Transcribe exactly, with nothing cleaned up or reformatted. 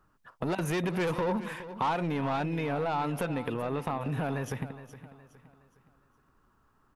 मतलब जिद पे हो, हार नहीं माननी, मतलब आंसर निकलवा लो सामने वाले से।